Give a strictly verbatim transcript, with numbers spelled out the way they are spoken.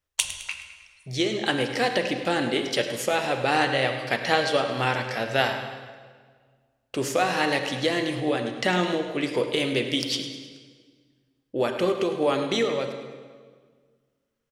Jane amekata kipande cha tufaha baada ya kukatazwa mara kadhaa. Tufaha la kijani huwa ni tamu kuliko embe bichi. Watoto huambiwa wa...